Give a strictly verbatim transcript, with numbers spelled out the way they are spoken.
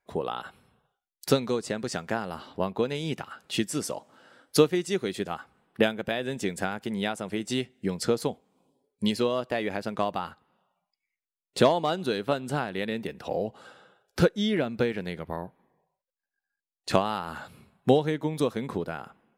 苦了，挣够钱不想干了，往国内一打，去自首，坐飞机回去的，两个白人警察给你押上飞机，用车送，你说待遇还算高吧？乔满嘴饭菜，连连点头，他依然背着那个包。乔啊，摸黑工作很苦的，